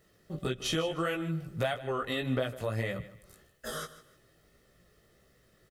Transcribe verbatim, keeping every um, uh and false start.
the children that were in Bethlehem.